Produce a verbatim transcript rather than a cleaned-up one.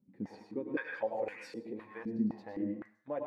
Because you've got that confidence, you can invest in the team. My